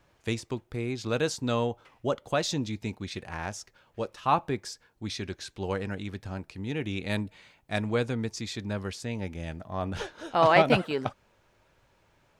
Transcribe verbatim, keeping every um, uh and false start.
Facebook page. Let us know what questions you think we should ask, what topics we should explore in our Evaton community, and and whether Mitzi should never sing again on. Oh, I on think you.